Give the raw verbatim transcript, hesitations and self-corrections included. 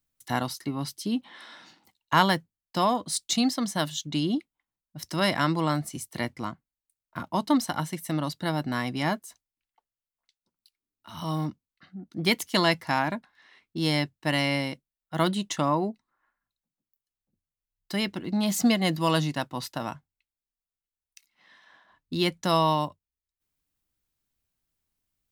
starostlivosti, ale to, s čím som sa vždy v tvojej ambulancii stretla. A o tom sa asi chcem rozprávať najviac. O, detský lekár je pre rodičov to je nesmierne dôležitá postava. Je to